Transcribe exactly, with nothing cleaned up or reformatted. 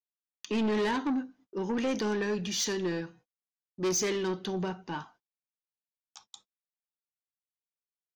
Une larme roulait dans l'œil du sonneur, mais elle n'en tomba pas.